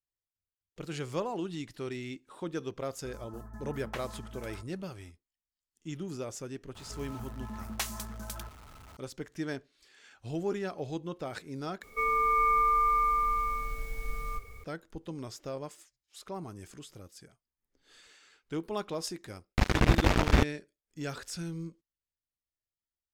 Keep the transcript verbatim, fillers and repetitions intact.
Pretože veľa ľudí, ktorí chodia do práce alebo robia prácu, ktorá ich nebaví, idú v zásade proti svojim hodnotám. Respektíve hovoria o hodnotách inak, tak potom nastáva sklamanie, frustrácia. To je úplná klasika. Keď niekto povie, ja chcem